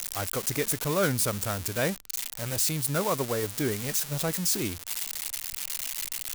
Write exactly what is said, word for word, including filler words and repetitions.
I've got to get to Cologne sometime today, and there seems no other way of doing it that I can see.